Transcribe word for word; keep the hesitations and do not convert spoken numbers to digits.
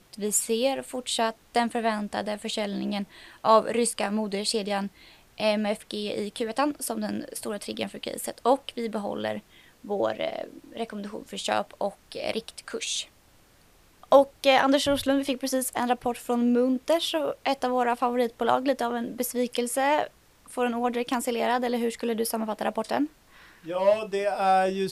Vi ser fortsatt den förväntade försäljningen av ryska moderkedjan M F G i Q ett som den stora triggern för caset. Och vi behåller vår rekommendation för köp och riktkurs. Och eh, Anders Roslund, vi fick precis en rapport från Munters, ett av våra favoritbolag, lite av en besvikelse. Får en order cancellerad, eller hur skulle du sammanfatta rapporten? Ja, det är ju